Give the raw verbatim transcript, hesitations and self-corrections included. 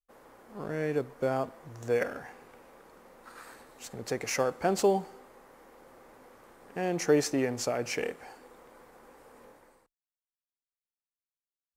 right about there. Just going to take a sharp pencil and trace the inside shape.